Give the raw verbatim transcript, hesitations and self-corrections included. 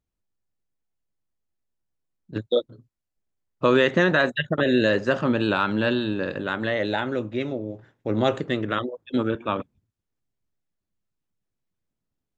بالظبط. هو بيعتمد على الزخم الزخم اللي عاملاه اللي عاملاه اللي عامله الجيم و- والماركتنج اللي عامله الجيم بيطلع.